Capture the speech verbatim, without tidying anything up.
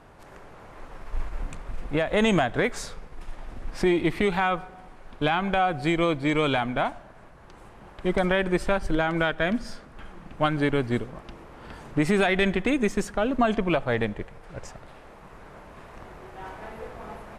yeah, any matrix. See, if you have lambda zero zero lambda, you can write this as lambda times one zero zero one. This is identity, this is called multiple of identity. That's all.